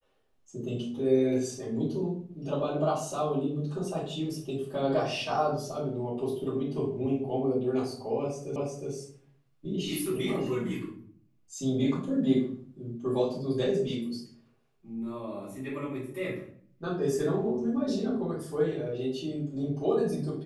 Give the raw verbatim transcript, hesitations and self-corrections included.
Você tem que ter, é muito um trabalho braçal ali, muito cansativo, você tem que ficar agachado, sabe? Numa postura muito ruim, incômoda, dor nas costas. Costas. Ixi, Isso bico por imagino. bico. Sim, bico por bico, por volta dos dez bicos. Nossa, e demorou muito tempo? Não, daí você não, não imagina como é que foi. A gente limpou, né, desentupiu